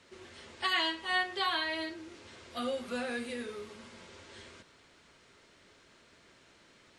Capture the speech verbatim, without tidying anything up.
and dying over you.